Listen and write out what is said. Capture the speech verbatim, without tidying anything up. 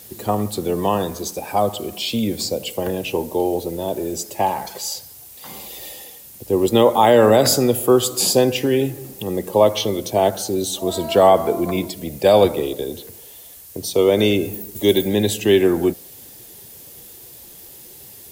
come to their minds as to how to achieve such financial goals, and that is tax. But there was no I R S in the first century, and the collection of the taxes was a job that would need to be delegated. And so any good administrator would